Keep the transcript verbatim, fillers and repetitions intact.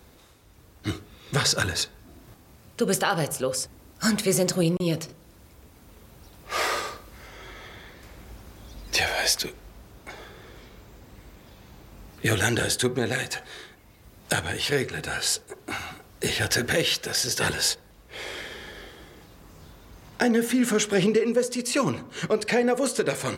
Was alles? Du bist arbeitslos. Und wir sind ruiniert. Tja, weißt du... Yolanda, es tut mir leid. Aber ich regle das. Ich hatte Pech, das ist alles. Eine vielversprechende Investition. Und keiner wusste davon.